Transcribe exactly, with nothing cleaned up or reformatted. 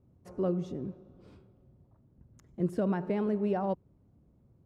explosion. And so my family, we all